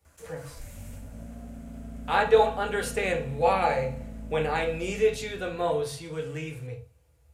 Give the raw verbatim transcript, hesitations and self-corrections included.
Prince, I don't understand why, when I needed you the most, you would leave me.